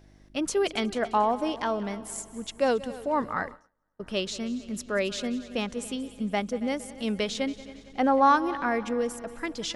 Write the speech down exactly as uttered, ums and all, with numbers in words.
Into it enter all the elements which go to form art: vocation, inspiration, fantasy, inventiveness, ambition, and a long and arduous apprenticeship.